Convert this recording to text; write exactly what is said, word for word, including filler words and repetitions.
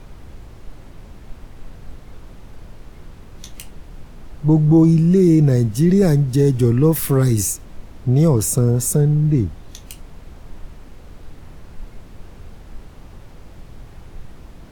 Gbogbo ilé Nàìjíríà ń jẹ jollof rice ní ọ̀sán Sunday.